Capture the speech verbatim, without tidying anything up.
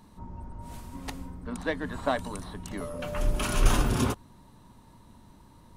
The Zeger Disciple is secure.